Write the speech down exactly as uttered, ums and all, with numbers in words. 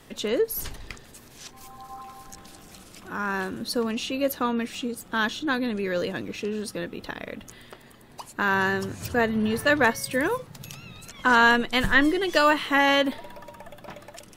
bitches. Um, so when she gets home, if she's, uh, she's not going to be really hungry, she's just going to be tired. Um, let's go ahead and use the restroom. Um, and I'm going to go ahead